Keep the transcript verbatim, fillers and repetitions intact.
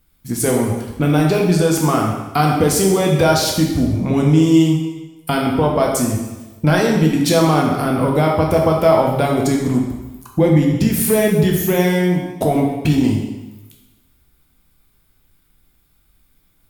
fifty-seven na Nigerian businessman and person wey dash people money and property. Na him be the chairman and oga patapata of Dangote Group, wey be different different company.